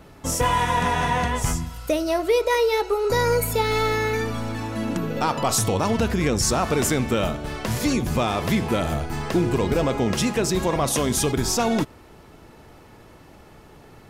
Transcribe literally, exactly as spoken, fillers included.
Tenham vida em abundância. A Pastoral da Criança apresenta Viva a Vida, um programa com dicas e informações sobre saúde.